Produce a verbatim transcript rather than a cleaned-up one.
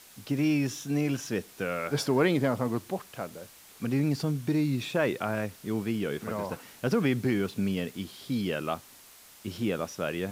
Gris-Nils, vet du. Det står ingenting att han har gått bort heller. Men det är ju ingen som bryr sig. Nej, jo, vi gör ju faktiskt ja. det. Jag tror vi bryr oss mer i hela, i hela Sverige